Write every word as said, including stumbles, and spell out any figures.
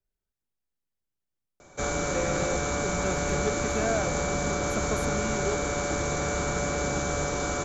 آه، انت كملت فيها كملت في المدرسه الخاصه دي رياضه؟